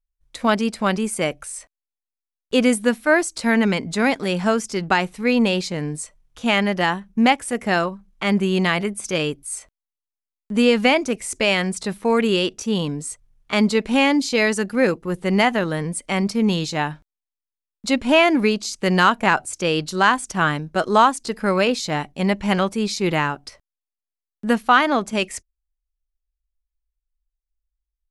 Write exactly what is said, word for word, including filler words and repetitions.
twenty twenty-six. It is the first tournament jointly hosted by three nations, Canada, Mexico, and the United States. The event expands to forty-eight teams, and Japan shares a group with the Netherlands and Tunisia. Japan reached the knockout stage last time but lost to Croatia in a penalty shootout. The final takes